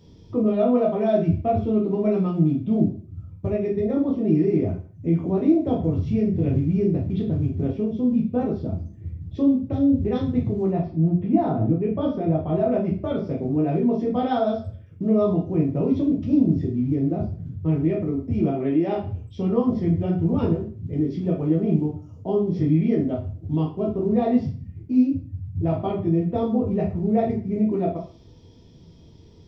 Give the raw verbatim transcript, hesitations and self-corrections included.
Cuando le damos la palabra dispar, solo tomamos la magnitud. Para que tengamos una idea, el cuarenta por ciento de las viviendas que hizo esta administración son dispersas. Son tan grandes como las nucleadas. Lo que pasa, la palabra dispersa, como las vemos separadas, no nos damos cuenta. Hoy son quince viviendas, en realidad productiva, en realidad son once en planta urbana, en el siglo mismo, once viviendas, más cuatro rurales, y la parte del tambo, y las rurales tienen con la